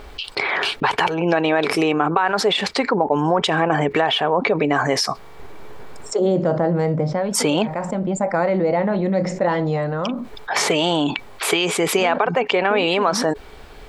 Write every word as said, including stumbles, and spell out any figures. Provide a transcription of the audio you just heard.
Va a estar lindo a nivel clima. Va, no sé, yo estoy como con muchas ganas de playa. ¿Vos qué opinás de eso? Sí, totalmente. Ya viste ¿Sí? que acá se empieza a acabar el verano y uno extraña, ¿no? Sí, sí, sí, sí. Aparte es que no vivimos en...